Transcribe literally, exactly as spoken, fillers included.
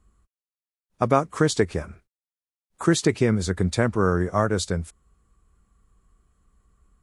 About Krista Kim. Krista Kim is a contemporary artist and